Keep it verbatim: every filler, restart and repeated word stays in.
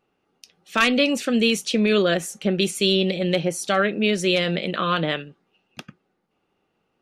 Findings from these tumulus can be seen in the Historic Museum in Arnhem.